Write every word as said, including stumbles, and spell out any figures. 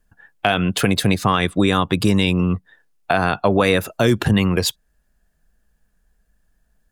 um, twenty twenty-five, we are beginning uh, a way of opening this